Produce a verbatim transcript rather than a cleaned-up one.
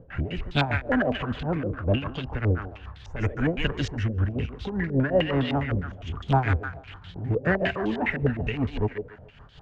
أنا شخصيا أفضل الكنترول فالبلانتر رئيس الجمهورية كل ما لا يمر بالدستور، وأنا أول واحد اللي بدعي